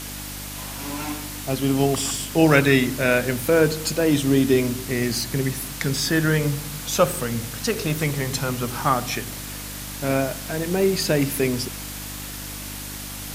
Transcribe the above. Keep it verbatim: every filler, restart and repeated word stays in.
As we've already uh, inferred, today's reading is going to be considering suffering, particularly thinking in terms of hardship. Uh, and it may say things